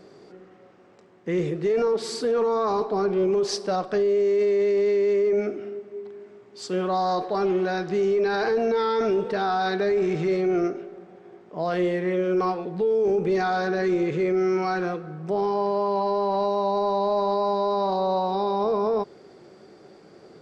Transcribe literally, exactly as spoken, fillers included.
اهدنا الصراط المستقيم صراط الذين أنعمت عليهم غير المغضوب عليهم ولا الضالين.